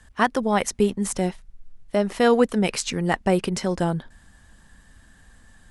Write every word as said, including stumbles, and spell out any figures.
Add the whites beaten stiff, then fill with the mixture and let bake until done.